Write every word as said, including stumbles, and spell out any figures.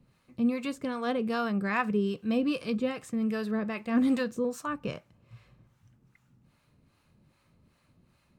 and you're just going to let it go in gravity, maybe it ejects and then goes right back down into its little socket.